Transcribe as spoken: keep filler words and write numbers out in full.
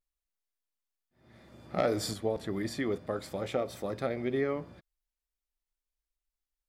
Hi, this is Walter Weesey with Parks Fly Shop's Fly Tying video.